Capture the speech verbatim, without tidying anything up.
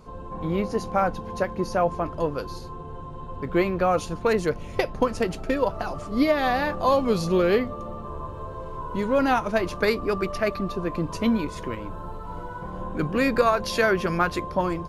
You use this power to protect yourself and others. The green guards displays your hit points, H P or health. Yeah, obviously. You run out of H P, you'll be taken to the continue screen. The blue guard shows your magic point